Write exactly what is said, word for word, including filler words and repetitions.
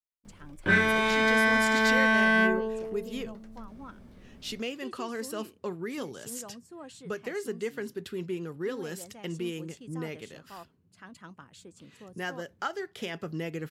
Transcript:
And she just wants to share that view with you. She may even call herself a realist, but there's a difference between being a realist and being negative. Now, the other camp of negative